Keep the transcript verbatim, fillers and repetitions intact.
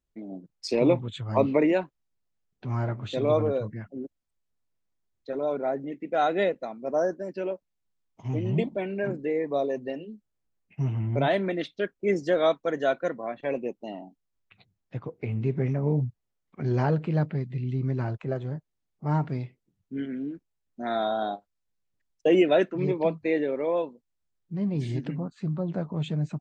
हम्म, चलो तुम पूछो बहुत भाई। बढ़िया। तुम्हारा क्वेश्चन चलो तो गलत हो गया। अब, चलो अब राजनीति पे आ गए तो हम बता देते हैं चलो। हम्म। इंडिपेंडेंस डे वाले दिन हम्म। प्राइम मिनिस्टर किस जगह पर जाकर भाषण देते हैं? देखो इंडिपेंडेंट वो लाल किला पे, दिल्ली में लाल किला जो है वहां पे। हम्म। हाँ, सही है भाई, तुम ये भी तो बहुत तेज हो रहे हो। नहीं नहीं, ये तो बहुत सिंपल था क्वेश्चन है।